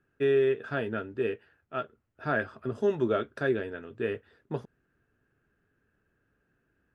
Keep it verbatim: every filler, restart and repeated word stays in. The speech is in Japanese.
で、はい、なんで、あ、はい、あの本部が海外なので、まあ